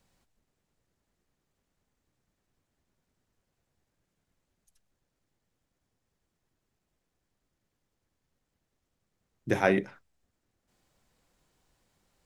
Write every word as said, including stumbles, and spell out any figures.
دي حقيقة.